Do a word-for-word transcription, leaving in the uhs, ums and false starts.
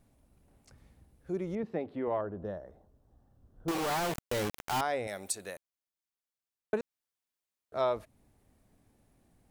Who do you think you are today? Who do I think I am today? What is of